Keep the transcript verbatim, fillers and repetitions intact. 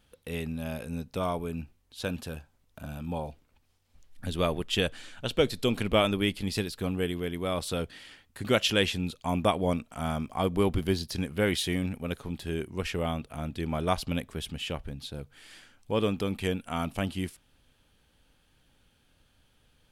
in uh, in the Darwin Centre uh, Mall as well, which uh, I spoke to Duncan about in the week, and he said it's gone really, really well. So congratulations on that one. Um, I will be visiting it very soon when I come to rush around and do my last minute Christmas shopping. So well done, Duncan, and thank you.